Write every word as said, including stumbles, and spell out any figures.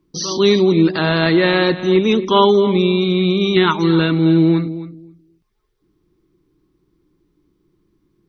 نفصل الآيات لقوم يعلمون